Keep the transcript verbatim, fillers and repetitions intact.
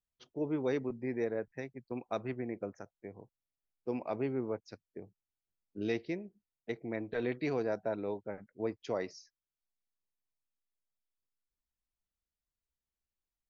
उसको भी वही बुद्धि दे रहे थे कि तुम अभी भी निकल सकते हो, तुम अभी भी बच सकते हो। लेकिन एक मेंटेलिटी हो जाता है लोगों का, वही चॉइस।